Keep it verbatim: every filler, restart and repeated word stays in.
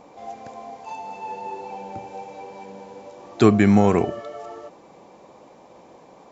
тоби морроу